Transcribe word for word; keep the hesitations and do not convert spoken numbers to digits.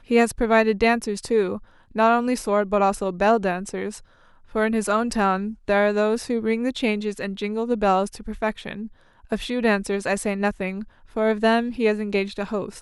He has provided dancers too, not only sword but also bell dancers, for in his own town there are those who ring the changes and jingle the bells to perfection. Of shoe dancers I say nothing, for of them he has engaged a host.